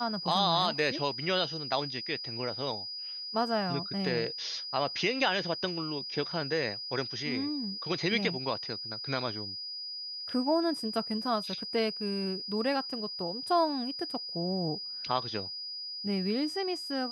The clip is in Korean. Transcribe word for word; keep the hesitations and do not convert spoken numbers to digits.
하나 아, 아, 보셨나요, 네, 혹시? 저 미녀나수는 나온 지 꽤 된 거라서 저는 맞아요. 네. 그때 아마 비행기 안에서 봤던 걸로 기억하는데 어렴풋이 음, 그건 재밌게 네. 본 것 같아요. 그나, 그나마 좀. 그거는 진짜 괜찮았어요. 그때 그 노래 같은 것도 엄청 히트쳤고, 아, 그죠. 네, 윌 스미스가